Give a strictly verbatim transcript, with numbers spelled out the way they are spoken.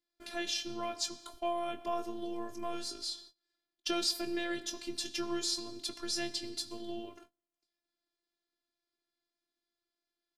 Location rights required by the law of Moses. Joseph and Mary took him to Jerusalem to present him to the Lord.